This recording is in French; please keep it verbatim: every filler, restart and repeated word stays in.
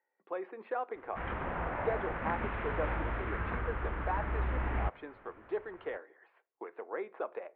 Place in shopping cart. Schedule package pickups to see your cheapest and fastest shipping options from different carriers with rates up to